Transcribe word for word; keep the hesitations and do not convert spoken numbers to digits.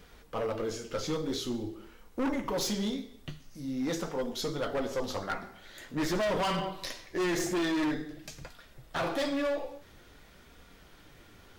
para la presentación de su único C D y esta producción de la cual estamos hablando. Mi estimado Juan, este Artemio